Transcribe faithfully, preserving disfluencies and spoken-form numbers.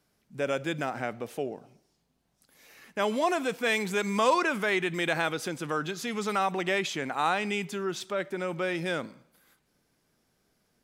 that I did not have before. Now, one of the things that motivated me to have a sense of urgency was an obligation. I need to respect and obey him.